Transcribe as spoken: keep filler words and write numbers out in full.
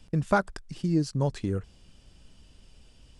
In fact, he is not here.